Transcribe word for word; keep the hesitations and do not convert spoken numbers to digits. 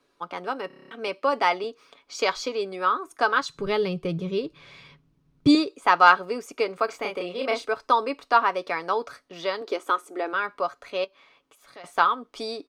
Mon Canva ne me permet pas d'aller chercher les nuances. Comment je pourrais l'intégrer? Puis, ça va arriver aussi qu'une fois que c'est intégré, bien, je peux retomber plus tard avec un autre jeune qui a sensiblement un portrait qui se ressemble. Puis,